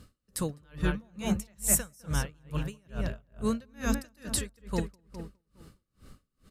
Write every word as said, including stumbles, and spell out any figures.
betonar hur många intressen som är involverade. Under mötet uttryckte Putin